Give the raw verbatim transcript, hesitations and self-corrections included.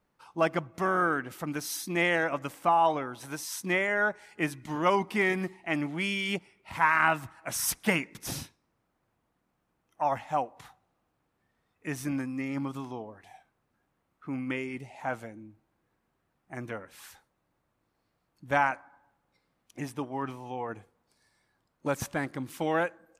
like a bird from the snare of the fowlers. The snare is broken, and we have escaped. Our help is in the name of the Lord, who made heaven and earth. That is the word of the Lord. Let's thank him for it.